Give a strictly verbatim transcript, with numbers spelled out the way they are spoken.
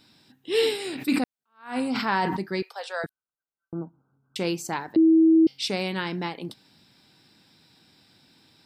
Because I had the great pleasure of Shay Savage. Shay and I met in